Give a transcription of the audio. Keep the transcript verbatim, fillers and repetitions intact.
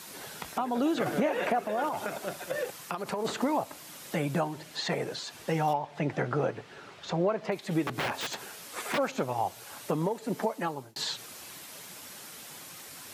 I'm a loser. Yeah, capital L. I'm a total screw-up. They don't say this. They all think they're good. So what it takes to be the best. First of all, the most important elements